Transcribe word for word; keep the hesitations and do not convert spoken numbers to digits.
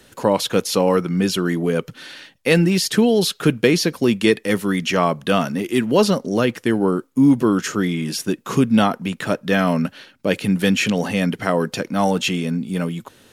crosscut saw or the misery whip. And these tools could basically get every job done. It wasn't like there were uber trees that could not be cut down by conventional hand-powered technology, and, you know, you